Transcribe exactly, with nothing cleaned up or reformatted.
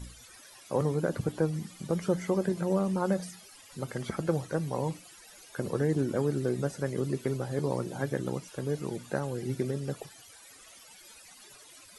أول ما بدأت كنت بنشر شغلي اللي هو مع نفسي، ما كانش حد مهتم. اه كان قليل الأول اللي مثلا يقول لي كلمة حلوة ولا حاجة، اللي هو استمر وبتاع ويجي منك.